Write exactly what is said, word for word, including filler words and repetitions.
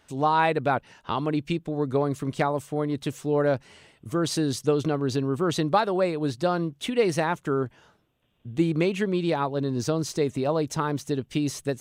lied about how many people were going from California to Florida versus those numbers in reverse. And by the way, it was done two days after the major media outlet in his own state, the L A Times, did a piece that